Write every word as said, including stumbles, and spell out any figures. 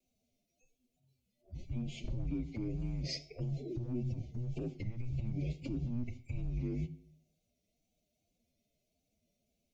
Los huracanes han jugado un papel devastador en la